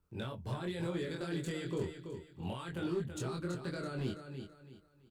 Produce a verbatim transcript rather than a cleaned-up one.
నా భార్యను ఎగతాళి చేయకు. మాటలు జాగ్రత్తగా రాని.